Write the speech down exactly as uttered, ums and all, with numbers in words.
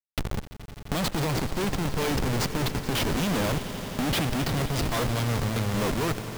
Musk was also clear to employees in his first official email, reaching D T F as part of my November remote work